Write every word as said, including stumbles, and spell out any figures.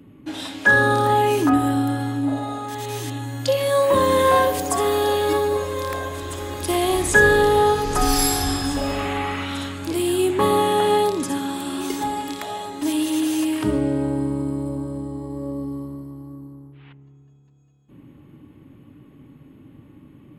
I know, dear left out, deserta, limenta, liu.